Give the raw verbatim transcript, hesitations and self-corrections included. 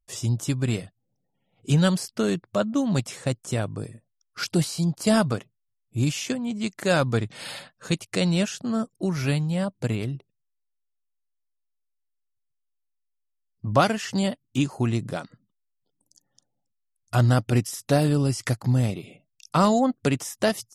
в сентябре. И нам стоит подумать хотя бы, что сентябрь еще не декабрь, хоть, конечно, уже не апрель. Барышня и хулиган. Она представилась как Мэри, а он, представьте,